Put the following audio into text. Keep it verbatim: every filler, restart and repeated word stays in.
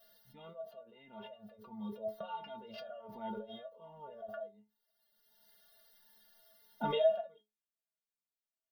Yo no tolero gente como tú. Sácate y cierra la puerta. Y yo, oh, en la calle. A mí